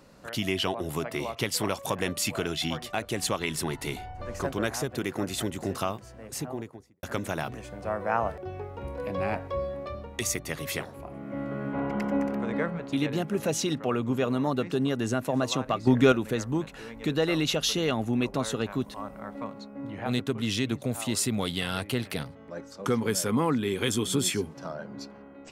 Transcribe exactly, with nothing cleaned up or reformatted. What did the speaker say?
Qui les gens ont voté, quels sont leurs problèmes psychologiques, à quelle soirée ils ont été. Quand on accepte les conditions du contrat, c'est qu'on les considère comme valables. Et c'est terrifiant. Il est bien plus facile pour le gouvernement d'obtenir des informations par Google ou Facebook que d'aller les chercher en vous mettant sur écoute. On est obligé de confier ses moyens à quelqu'un. Comme récemment, les réseaux sociaux.